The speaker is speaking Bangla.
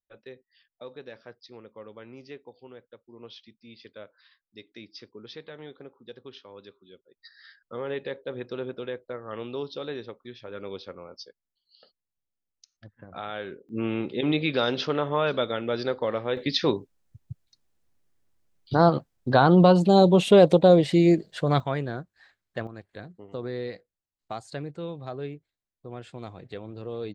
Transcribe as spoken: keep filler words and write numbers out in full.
যাতে কাউকে দেখাচ্ছি মনে করো, বা নিজে কখনো একটা পুরোনো স্মৃতি সেটা দেখতে ইচ্ছে করলো, সেটা আমি ওখানে খুঁজে যাতে খুব সহজে খুঁজে পাই। আমার এটা একটা ভেতরে ভেতরে একটা আনন্দও চলে যে সবকিছু সাজানো গোছানো আছে। আচ্ছা। আর উম এমনি কি গান শোনা হয় বা গান বাজনা করা হয় কিছু? না, গান বাজনা অবশ্য এতটা বেশি শোনা হয় না তেমন একটা। হুম। তবে ফার্স্ট টাইমে তো ভালোই তোমার শোনা হয়, যেমন ধরো